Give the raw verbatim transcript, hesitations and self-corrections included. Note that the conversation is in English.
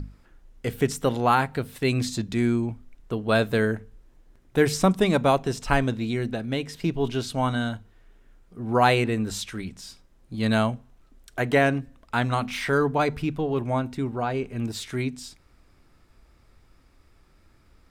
If it's the lack of things to do, the weather, there's something about this time of the year that makes people just want to riot in the streets, you know? Again, I'm not sure why people would want to riot in the streets.